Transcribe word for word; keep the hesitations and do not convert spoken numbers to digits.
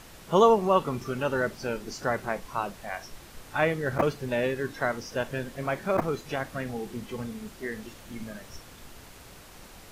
Hello and welcome to another episode of the Stride Pipe Podcast. I am your host and editor, Travis Steffen, and my co-host Jack Lane will be joining me here in just a few minutes.